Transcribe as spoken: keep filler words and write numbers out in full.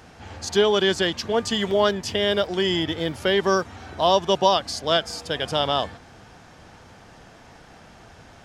Still, it is a twenty-one ten lead in favor of the Bucks. Let's take a timeout.